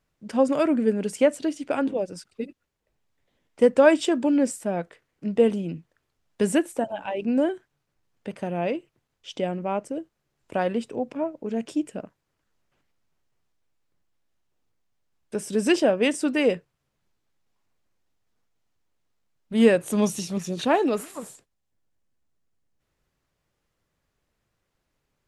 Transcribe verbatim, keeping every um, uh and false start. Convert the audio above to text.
tausend Euro gewinnen, wenn du das jetzt richtig beantwortest, okay? Der Deutsche Bundestag in Berlin besitzt eine eigene Bäckerei, Sternwarte, Freilichtoper oder Kita? Das ist dir sicher. Wählst du D? Wie jetzt? Du musst dich, musst dich entscheiden. Was ist das?